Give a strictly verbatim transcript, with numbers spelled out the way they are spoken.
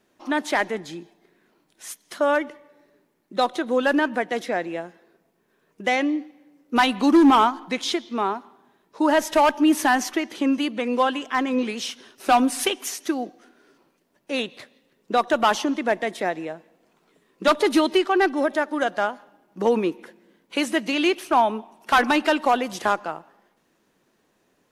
Apna Chatterjee. Third, Doctor Bholanath Bhattacharya. Then my Guru Ma, Dikshit Ma, who has taught me Sanskrit, Hindi, Bengali and English from six to eight, Doctor Bashanti Bhattacharya. Doctor Jyoti Kona Guhatakurata, Bhomik. He is the D Litt from Carmichael College, Dhaka.